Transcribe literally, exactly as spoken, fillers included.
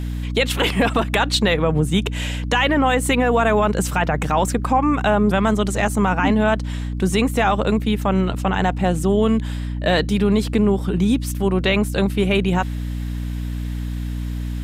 Jetzt sprechen wir aber ganz schnell über Musik. Deine neue Single What I Want ist Freitag rausgekommen. Ähm, wenn man so das erste Mal reinhört, du singst ja auch irgendwie von, von einer Person, äh, die du nicht genug liebst, wo du denkst irgendwie, hey, die hat